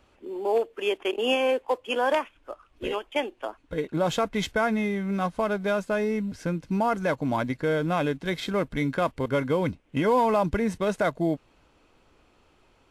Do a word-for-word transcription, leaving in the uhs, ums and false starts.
O prietenie copilărească, păi, inocentă. Păi, la șaptesprezece ani, în afară de asta, ei sunt mari de acum, adică, na, le trec și lor prin cap gărgăuni. Eu l-am prins pe ăsta cu...